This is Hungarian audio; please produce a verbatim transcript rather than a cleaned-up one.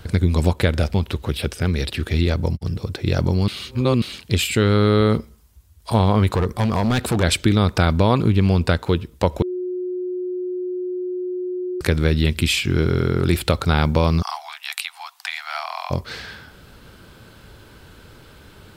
Nekünk a Vakerdát mondtuk, hogy hát nem értjük, hiába mondod, hiába mondod. És ö, a, amikor a, a megfogás pillanatában ugye mondták, hogy pakol kedve egy ilyen kis ö, liftaknában, ahol ugye ki volt téve a